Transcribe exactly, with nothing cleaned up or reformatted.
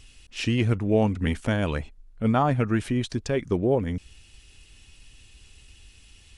She had warned me fairly, and I had refused to take the warning.